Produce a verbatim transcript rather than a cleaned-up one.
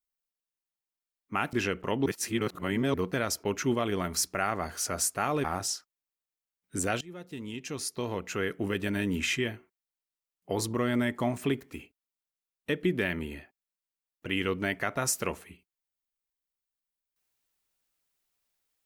Máte, že problém s e-mail doteraz počúvali len v správach, sa stále vás? Zažívate niečo z toho, čo je uvedené nižšie? Ozbrojené konflikty, epidémie, prírodné katastrofy.